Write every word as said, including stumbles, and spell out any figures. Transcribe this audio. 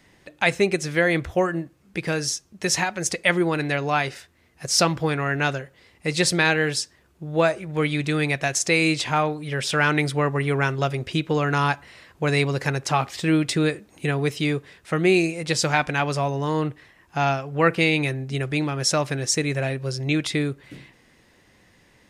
I think it's very important because this happens to everyone in their life at some point or another. It just matters what were you doing at that stage, how your surroundings were, were you around loving people or not? Were they able to kind of talk through to it, you know, with you? For me, it just so happened I was all alone, uh, working and, you know, being by myself in a city that I was new to.